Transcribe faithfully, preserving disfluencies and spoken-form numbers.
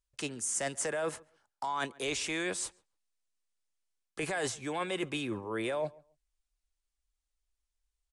sensitive on issues, because you want me to be real.